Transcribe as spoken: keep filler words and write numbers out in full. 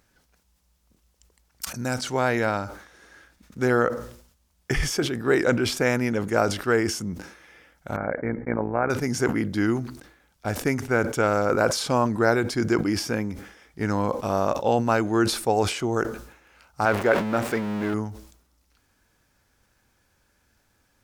And that's why uh, there is such a great understanding of God's grace. And uh, in, in a lot of things that we do, I think that uh, that song, Gratitude, that we sing, you know, uh, all my words fall short, I've got nothing new.